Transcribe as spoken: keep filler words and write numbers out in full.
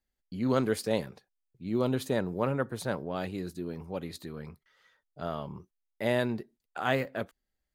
you understand. You understand one hundred percent why he is doing what he's doing. Um, and I